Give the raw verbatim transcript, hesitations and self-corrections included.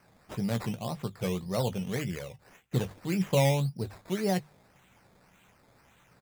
To mention offer code Relevant Radio, get a free phone with free access